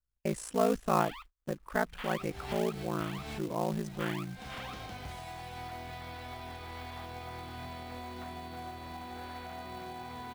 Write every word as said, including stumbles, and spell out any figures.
a slow thought that crept like a cold worm through all his brain.